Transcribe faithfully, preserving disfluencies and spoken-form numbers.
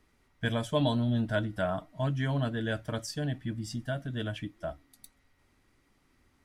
Per la sua monumentalità, oggi è una delle attrazioni più visitate della città.